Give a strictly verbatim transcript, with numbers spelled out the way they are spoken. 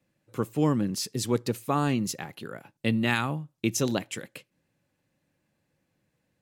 Performance is what defines Acura, and now it's electric.